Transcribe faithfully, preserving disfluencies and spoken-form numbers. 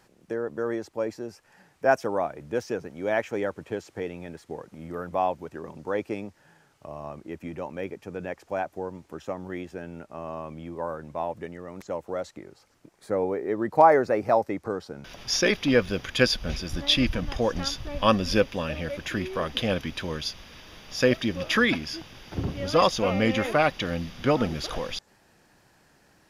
there at various places. That's a ride. This isn't. You actually are participating in the sport. You're involved with your own braking. Um, if you don't make it to the next platform for some reason, um, you are involved in your own self-rescues. So it requires a healthy person. Safety of the participants is the chief importance on the zip line here for Tree Frog Canopy Tours. Safety of the trees was also a major factor in building this course.